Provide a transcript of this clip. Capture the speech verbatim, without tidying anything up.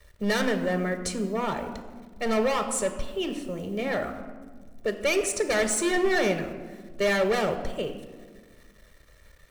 None of them are too wide, and the walks are painfully narrow. But thanks to Garcia Moreno, they are well paved.